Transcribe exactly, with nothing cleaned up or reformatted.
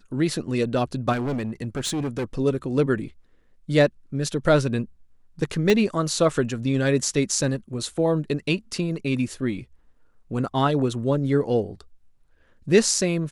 recently adopted by women in pursuit of their political liberty. Yet, Mister President, the Committee on Suffrage of the United States Senate was formed in eighteen eighty-three, when I was one year old. This same